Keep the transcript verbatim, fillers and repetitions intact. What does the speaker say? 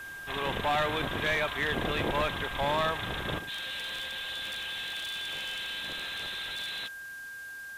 A little firewood today up here at Billy Buster Farm.